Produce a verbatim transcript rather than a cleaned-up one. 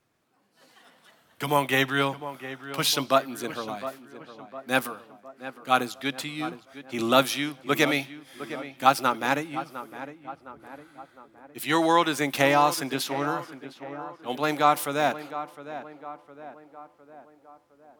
Come on, Gabriel. Come on, Gabriel. Push some buttons in her life. Never. God is good to you. He loves you. Look at me. God's not mad at you. If your world is in chaos and disorder, don't blame God for that.